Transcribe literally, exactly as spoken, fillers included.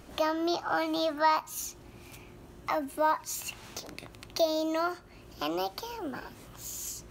Kami universe of volcano and a camera.